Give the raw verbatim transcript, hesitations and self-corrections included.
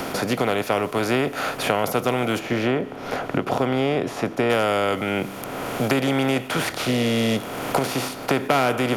On s'est dit qu'on allait faire l'opposé sur un certain nombre de sujets. Le premier, c'était euh, d'éliminer tout ce qui consistait pas à délivrer